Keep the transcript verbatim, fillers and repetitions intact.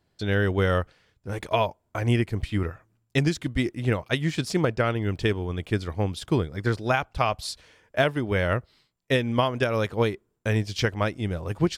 scenario where they're like, oh, I need a computer. And this could be, you know, you should see my dining room table when the kids are homeschooling. Like there's laptops everywhere and mom and dad are like, oh, wait, I need to check my email. Like which